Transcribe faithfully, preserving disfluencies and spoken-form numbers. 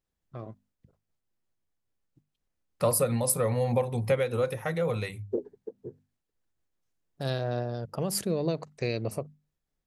اه. انت اصلا المصري عموما برضو متابع دلوقتي حاجة ولا ايه؟ آه كمصري والله كنت بفكر